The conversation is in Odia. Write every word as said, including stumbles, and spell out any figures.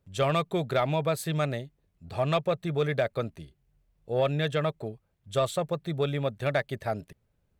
ଜଣକୁ ଗ୍ରାମବାସୀମାନେ ଧନପତି ବୋଲି ଡାକନ୍ତି, ଓ ଅନ୍ୟ ଜଣକୁ ଯଶପତି ବୋଲି ମଧ୍ୟ ଡାକିଥାନ୍ତି ।